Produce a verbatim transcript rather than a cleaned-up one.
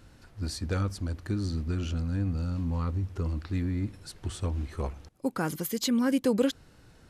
да си дават сметка за задържане на млади, талантливи, способни хора. Оказва се, че младите обръщат